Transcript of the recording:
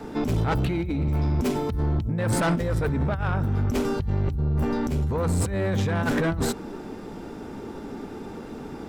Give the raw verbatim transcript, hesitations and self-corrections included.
aqui nessa mesa de bar. Você já cansou